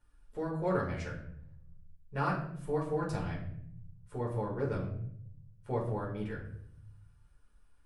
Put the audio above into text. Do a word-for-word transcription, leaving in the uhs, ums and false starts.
four quarter measure, not four four time, four four rhythm, four four meter.